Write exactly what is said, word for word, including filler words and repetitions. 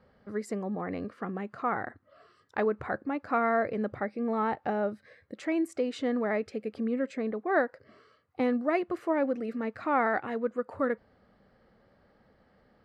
every single morning from my car. I would park my car in the parking lot of the train station where I take a commuter train to work, and right before I would leave my car, I would record a